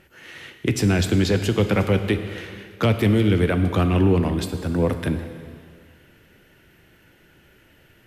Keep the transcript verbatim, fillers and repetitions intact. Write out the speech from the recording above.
Itsenäistymisen psykoterapeutti Katja Myllyvirran mukaan on luonnollista, että nuorten